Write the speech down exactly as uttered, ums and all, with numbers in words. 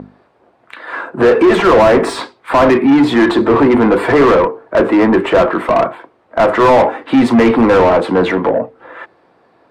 The Israelites find it easier to believe in the Pharaoh at the end of chapter five. After all, he's making their lives miserable.